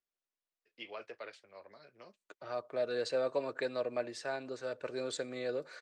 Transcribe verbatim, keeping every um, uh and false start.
igual te parece normal, ¿no? Ah, claro, ya se va como que normalizando, se va perdiendo ese miedo.